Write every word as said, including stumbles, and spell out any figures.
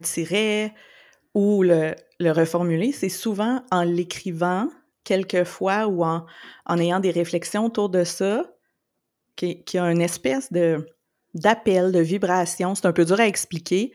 tirer ou le, le reformuler, c'est souvent en l'écrivant quelquefois ou en, en ayant des réflexions autour de ça qu'il y a une espèce de, d'appel, de vibration. C'est un peu dur à expliquer,